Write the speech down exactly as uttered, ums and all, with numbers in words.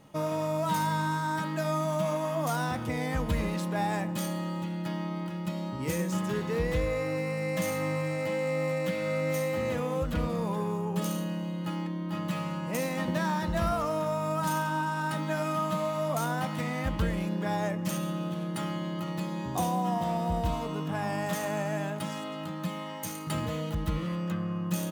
Oh, I know I can't wish back yesterday, oh no. And I know, I know I can't bring back all